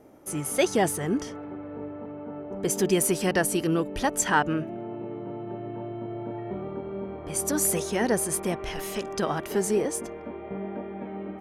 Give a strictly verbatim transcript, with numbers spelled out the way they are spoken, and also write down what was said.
Sie sicher sind? Bist du dir sicher, dass sie genug Platz haben? Bist du sicher, dass es der perfekte Ort für sie ist?